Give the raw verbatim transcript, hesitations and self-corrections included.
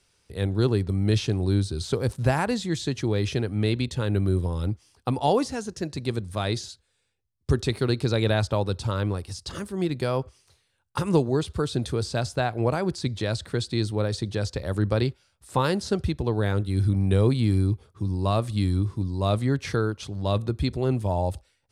and really the mission loses. So if that is your situation, it may be time to move on. I'm always hesitant to give advice, particularly because I get asked all the time, like, is it time for me to go? I'm the worst person to assess that. And what I would suggest, Christy, is what I suggest to everybody. Find some people around you who know you, who love you, who love your church, love the people involved,